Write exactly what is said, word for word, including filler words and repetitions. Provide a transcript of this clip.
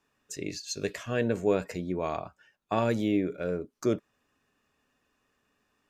So the kind of worker you are, are you a good